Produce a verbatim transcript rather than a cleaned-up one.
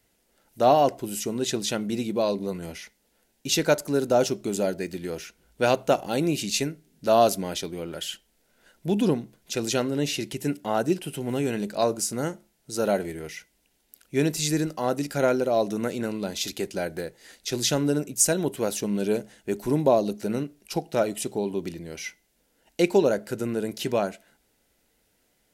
Daha alt pozisyonda çalışan biri gibi algılanıyor. İşe katkıları daha çok göz ardı ediliyor ve hatta aynı iş için daha az maaş alıyorlar. Bu durum çalışanların şirketin adil tutumuna yönelik algısına zarar veriyor. Yöneticilerin adil kararları aldığına inanılan şirketlerde çalışanların içsel motivasyonları ve kurum bağlılıklarının çok daha yüksek olduğu biliniyor. Ek olarak kadınların kibar,